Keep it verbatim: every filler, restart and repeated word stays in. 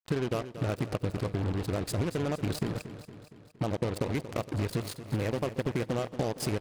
Huruvida det här tittat på hur Jesu verksamhet eller annat just nu. Man har föreslagit att Jesus med de falska profeterna avser